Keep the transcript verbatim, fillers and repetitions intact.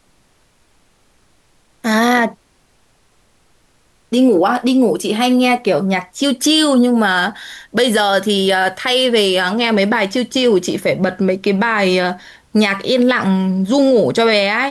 À, đi ngủ á, đi ngủ chị hay nghe kiểu nhạc chill chill, nhưng mà bây giờ thì à, thay vì à, nghe mấy bài chill chill thì chị phải bật mấy cái bài à, nhạc yên lặng ru ngủ cho bé ấy.